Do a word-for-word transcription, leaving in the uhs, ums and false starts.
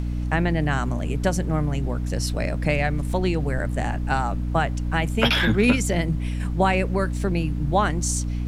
I'm an anomaly. It doesn't normally work this way, okay? I'm fully aware of that. Uh, but I think the reason why it worked for me once